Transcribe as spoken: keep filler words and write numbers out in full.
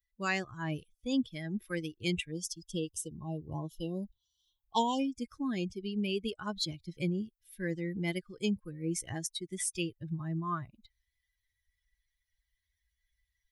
While I thank him for the interest he takes in my welfare, I decline to be made the object of any further medical inquiries as to the state of my mind.